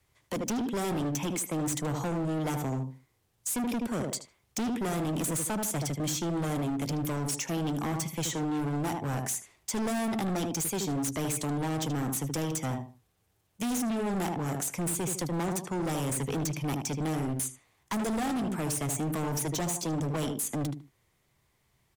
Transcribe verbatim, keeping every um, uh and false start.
But deep learning takes things to a whole new level. Simply put, deep learning is a subset of machine learning that involves training artificial neural networks to learn and make decisions based on large amounts of data. These neural networks consist of multiple layers of interconnected nodes, and the learning process involves adjusting the weights and